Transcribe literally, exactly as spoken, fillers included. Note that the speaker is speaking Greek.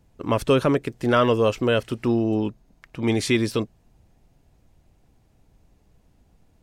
Με αυτό είχαμε και την άνοδο, ας πούμε, αυτού του, του mini-series των